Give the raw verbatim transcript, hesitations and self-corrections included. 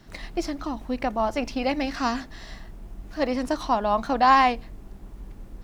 ดิฉันขอคุยกับบอสอีกทีได้ไหมคะเผื่อดิฉันจะขอร้องเขาได้